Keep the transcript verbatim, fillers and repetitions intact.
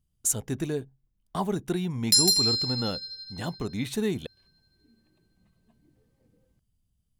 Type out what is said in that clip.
സത്യത്തില് അവർ ഇത്രയും മികവ് പുലർത്തുമെന്ന് ഞാൻ പ്രതീക്ഷിച്ചതേയില്ല.